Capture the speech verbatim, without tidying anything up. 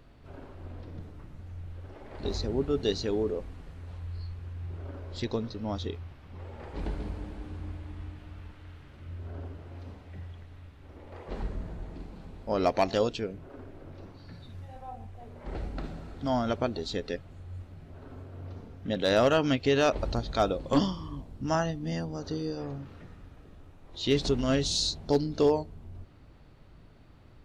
De seguro, de seguro. Si continúa así. O en la parte ocho. No, en la parte siete. Mira, y ahora me queda atascado. ¡Oh! Madre mía, tío. Si esto no es tonto.